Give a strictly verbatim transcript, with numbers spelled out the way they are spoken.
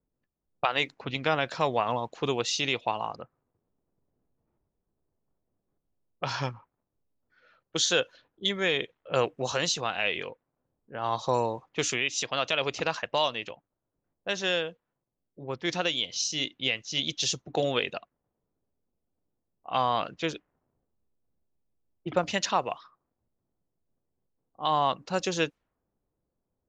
把那个苦尽甘来看完了，哭得我稀里哗啦的。不是因为呃，我很喜欢 I U，然后就属于喜欢到家里会贴他海报那种，但是我对他的演戏演技一直是不恭维的啊，就是一般偏差吧啊，他就是